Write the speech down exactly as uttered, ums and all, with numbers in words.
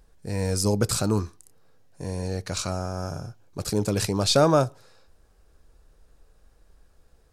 אזור בית חנון. ככה מתחילים את הלחימה שמה.